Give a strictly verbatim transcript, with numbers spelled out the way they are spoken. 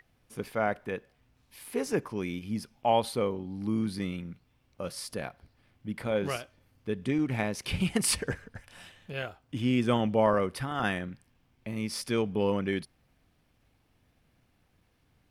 the fact that physically he's also losing a step because right. the dude has cancer. Yeah. He's on borrowed time and he's still blowing dudes.